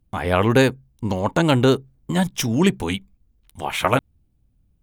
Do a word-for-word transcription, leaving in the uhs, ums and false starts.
അയാളുടെ നോട്ടം കണ്ട് ഞാൻ ചൂളിപ്പോയി. വഷളൻ.